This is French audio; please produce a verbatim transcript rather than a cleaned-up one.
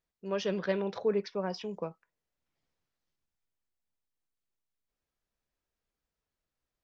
Moi, j'aime vraiment trop l'exploration, quoi.